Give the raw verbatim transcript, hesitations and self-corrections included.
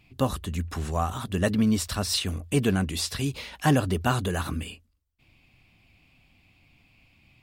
porte du pouvoir, de l'administration et de l'industrie à leur départ de l'armée.